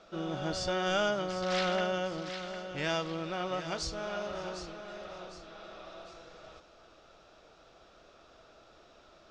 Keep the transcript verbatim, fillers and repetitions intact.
الحسن يا ابن الحسن